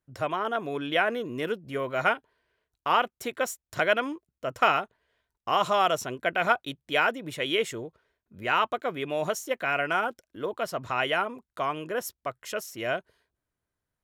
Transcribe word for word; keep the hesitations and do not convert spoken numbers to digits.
वर्धमानमूल्यानि निरुद्योगः, आर्थिकस्थगनं तथा आहारसङ्कटः इत्यादिविषयेषु व्यापकविमोहस्य कारणात् लोकसभायां काङ्ग्रेस् पक्षस्य